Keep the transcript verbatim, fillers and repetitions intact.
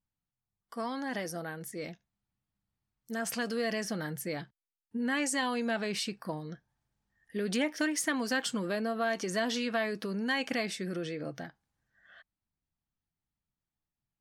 Kón rezonancie. Nasleduje rezonancia. Najzaujímavejší kón. Ľudia, ktorí sa mu začnú venovať, zažívajú tú najkrajšiu hru života.